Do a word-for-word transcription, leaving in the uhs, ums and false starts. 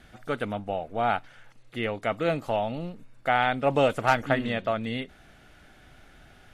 ก็จะมาบอกว่าเกี่ยวกับเรื่องของการระเบิดสะพานไครเมียตอนนี้